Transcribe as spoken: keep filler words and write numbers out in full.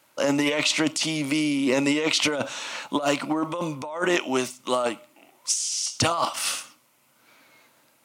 and the extra T V and the extra, like, we're bombarded with, like, stuff.